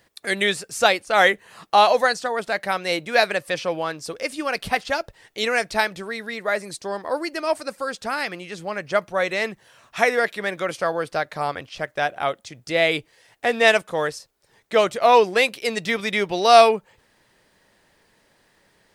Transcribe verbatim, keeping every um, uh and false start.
or news site, sorry, uh, over on Star Wars dot com, they do have an official one, so if you want to catch up and you don't have time to reread Rising Storm or read them all for the first time and you just want to jump right in, highly recommend go to Star Wars dot com and check that out today. And then, of course, go to, oh, link in the doobly-doo below.